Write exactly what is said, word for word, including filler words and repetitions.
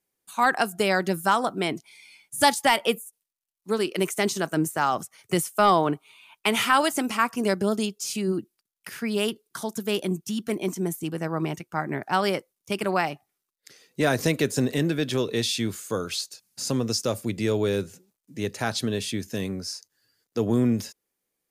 part of their development such that it's really an extension of themselves, this phone, and how it's impacting their ability to create, cultivate, and deepen intimacy with their romantic partner. Elliot, take it away. Yeah, I think it's an individual issue first. Some of the stuff we deal with, the attachment issue things, the wound